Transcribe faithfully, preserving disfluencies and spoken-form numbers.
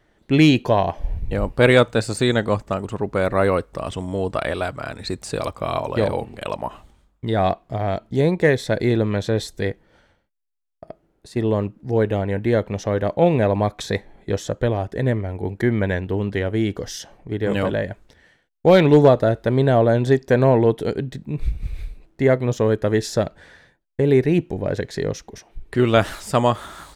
liikaa. Joo, periaatteessa siinä kohtaa, kun se rupeaa rajoittaa sun muuta elämää, niin sitten se alkaa olla Joo. ongelma. Ja äh, Jenkeissä ilmeisesti äh, silloin voidaan jo diagnosoida ongelmaksi, jos sä pelaat enemmän kuin kymmenen tuntia viikossa videopelejä. Joo. Voin luvata, että minä olen sitten ollut di- diagnosoitavissa peliriippuvaiseksi joskus. Kyllä, sama,